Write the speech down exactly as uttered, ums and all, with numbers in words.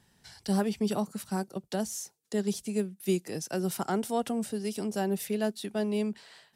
Da habe ich mich auch gefragt, ob das der richtige Weg ist. Also Verantwortung für sich und seine Fehler zu übernehmen,